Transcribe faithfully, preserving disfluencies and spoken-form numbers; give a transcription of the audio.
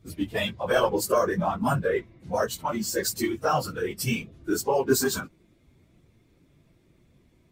became available starting on Monday, March twenty-sixth, two thousand eighteen. This bold decision